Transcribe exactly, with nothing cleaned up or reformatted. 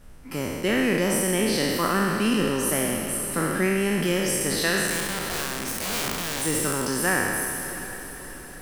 They're your destination for unbeatable savings, from premium gifts to shows, irresistible desserts.